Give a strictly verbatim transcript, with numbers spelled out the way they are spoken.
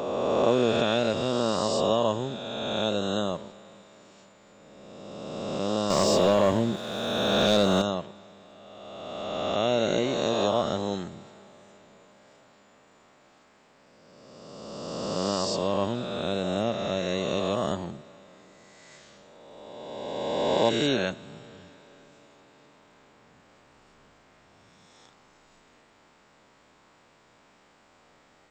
أصغرهم على النار أصغرهم على النار قال أي أجرأهم أصغرهم على النار أي أجرأهم وقيل